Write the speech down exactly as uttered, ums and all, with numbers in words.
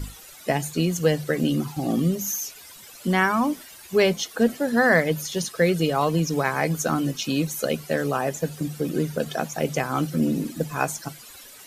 besties with Brittany Mahomes now, which good for her. It's just crazy. All these wags on the Chiefs, like their lives have completely flipped upside down from the past